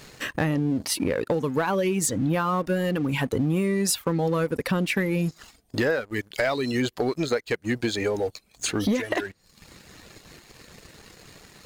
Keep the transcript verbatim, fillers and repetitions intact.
and, you know, all the rallies in Yarbin, and we had the news from all over the country. Yeah, we had hourly news bulletins that kept you busy all through yeah. January.